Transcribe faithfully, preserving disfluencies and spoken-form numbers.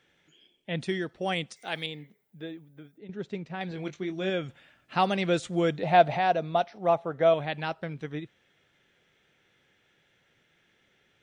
And to your point, I mean, the, the interesting times in which we live, how many of us would have had a much rougher go had not been to be